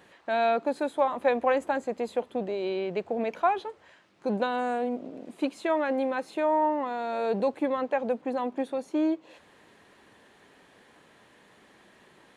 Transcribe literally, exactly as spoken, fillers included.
Euh, que ce soit, enfin, pour l'instant, c'était surtout des, des courts-métrages. Dans fiction, animation, euh, documentaire de plus en plus aussi.